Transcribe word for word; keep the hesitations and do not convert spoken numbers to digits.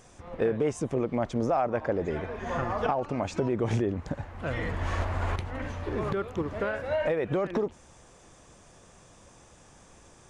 beş sıfırlık maçımızda Arda kaledeydi. Evet. altı maçta bir gol diyelim. Evet. dört grupta. Evet, dört grup.